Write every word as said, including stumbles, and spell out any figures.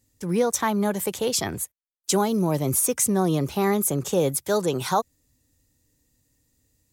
real-time notifications. Join more than six million parents and kids building health.